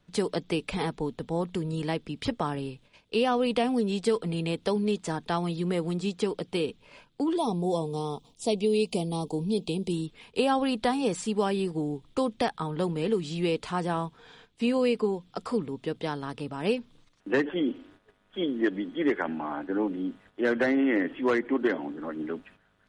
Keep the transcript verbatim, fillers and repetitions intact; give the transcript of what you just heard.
ကျုပ်အသစ်ခန့်အပ်ဖို့သဘောတူညီလိုက်ပြီဖြစ်ပါတယ်။အေယာဝတီတိုင်းဝန်ကြီးချုပ်အနေနဲ့သုံးနှစ်ကြာတာဝန်ယူမဲ့ဝန်ကြီးချုပ်အသစ်ဦးလှမိုးအောင်ကစိုက်ပျိုးရေးကဏ္ဍကိုမြင့်တင်ပြီးအေယာဝတီတိုင်းရဲ့စီးပွားရေးကိုတိုးတက်အောင်လုပ်မယ်လို့ရည်ရွယ်ထားကြောင်း ဗီအိုအေ ကိုအခုလိုပြောပြလာခဲ့ပါတယ်။လက်ရှိကြည့်ရပြီးကြည့်တဲ့အခါမှာကျွန်တော်ဒီအေယာဝတီတိုင်းရဲ့စီးပွားရေးတိုးတက်အောင်ကျွန်တော်ဒီလုပ်